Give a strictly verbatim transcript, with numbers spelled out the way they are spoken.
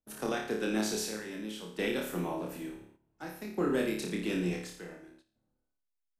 I've collected the necessary initial data from all of you. I think we're ready to begin the experiment.